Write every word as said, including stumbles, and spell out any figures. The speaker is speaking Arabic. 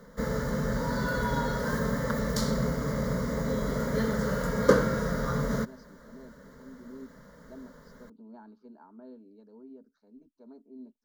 لما تستخدمه يعني في الاعمال اليدويه بتخليك كمان انك